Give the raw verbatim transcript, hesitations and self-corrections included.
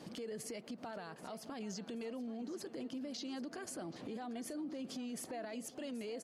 queira se equiparar aos países de primeiro mundo, você tem que investir em educação. E realmente você não tem que esperar espremer